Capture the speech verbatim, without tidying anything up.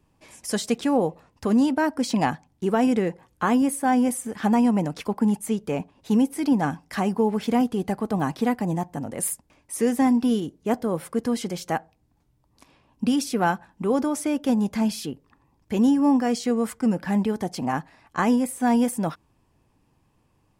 そして今日、トニー・バーク氏がいわゆる アイエスアイエス 花嫁の帰国について秘密裏な会合を開いていたことが明らかになったのです。スーザン・リー野党副党首でした。リー氏は労働政権に対し、ペニー・ウォン外相を含む官僚たちが アイエスアイエス の